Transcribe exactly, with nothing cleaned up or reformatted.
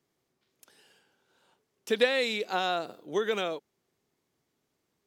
Today, uh, we're going to